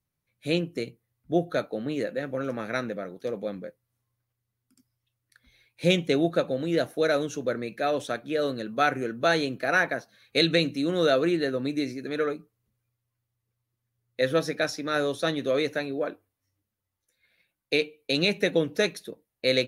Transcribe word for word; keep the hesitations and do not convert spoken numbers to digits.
Gente busca comida. Déjenme ponerlo más grande para que ustedes lo puedan ver. Gente busca comida fuera de un supermercado saqueado en el barrio El Valle, en Caracas, el veintiuno de abril de dos mil diecisiete. Míralo ahí. Eso hace casi más de dos años y todavía están igual. Eh, en este contexto, el